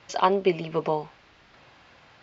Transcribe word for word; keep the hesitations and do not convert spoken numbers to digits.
unbelievable.